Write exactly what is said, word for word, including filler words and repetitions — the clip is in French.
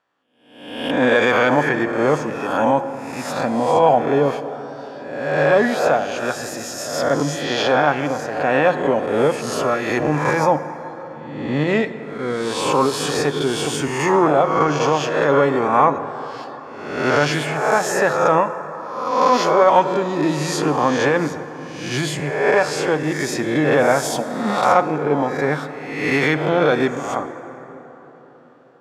Elle avait vraiment fait des playoffs où il était vraiment extrêmement fort en playoffs. Elle a eu ça. Je veux dire, c'est pas comme si c'était jamais arrivé dans sa carrière qu'en playoffs, il, soit, il réponde présent. Et euh, sur, le, sur, cette, sur ce duo-là, Paul George et Kawhi Leonard, eh ben, je suis pas certain. Quand je vois Anthony Davis, LeBron James, je suis persuadé que ces deux gars-là sont ultra complémentaires et répondent à des... Enfin,